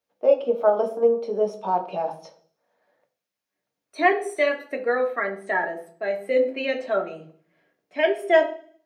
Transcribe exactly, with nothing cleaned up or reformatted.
Thank you for listening to this podcast. ten Steps to Girlfriend Status by Cynthia Toney. ten Steps